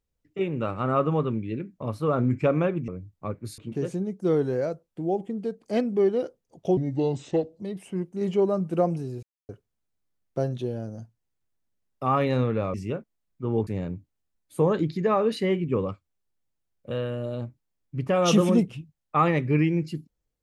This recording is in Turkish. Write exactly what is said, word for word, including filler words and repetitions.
Şeyim daha hani adım adım gidelim. Aslında ben mükemmel bir dizi. Haklısın kimse. Kesinlikle öyle ya. The Walking Dead en böyle konudan sapmayıp sürükleyici olan dram dizisi bence yani. Aynen öyle abi ya. The Walking yani. Sonra ikide abi şeye gidiyorlar. Ee, bir tane adamın Çiftlik. aynen Green'in çift